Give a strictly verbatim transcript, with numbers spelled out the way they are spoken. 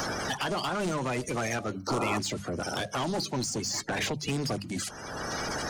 I don't. I don't know if I if I have a good answer for that. I, I almost want to say special teams, like if you